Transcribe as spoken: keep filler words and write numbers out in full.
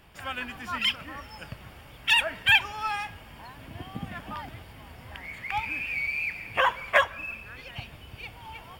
Van er niet te zien. Hey.